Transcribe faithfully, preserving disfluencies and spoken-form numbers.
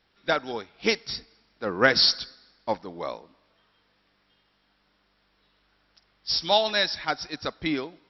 that will hit the rest of the world. Smallness has its appeal,